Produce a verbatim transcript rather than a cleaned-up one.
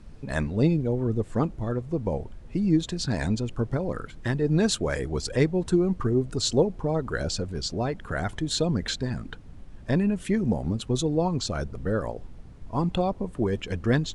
and leaning over the front part of the boat, he used his hands as propellers, and in this way was able to improve the slow progress of his light craft to some extent, and in a few moments was alongside the barrel, on top of which a drenched